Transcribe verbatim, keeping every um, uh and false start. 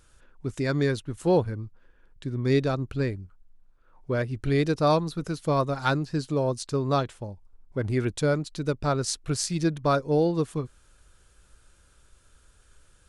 with the emirs before him, to the Maidan plain, where he played at arms with his father and his lords till nightfall, when he returned to the palace preceded by all the